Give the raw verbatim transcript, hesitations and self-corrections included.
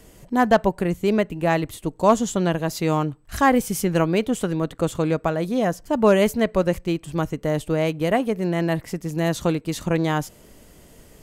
να ανταποκριθεί με την κάλυψη του κόστους των εργασιών. Χάρη στη συνδρομή του στο Δημοτικό Σχολείο Παλαγίας, θα μπορέσει να υποδεχτεί τους μαθητές του έγκαιρα για την έναρξη της νέας σχολικής χρονιάς.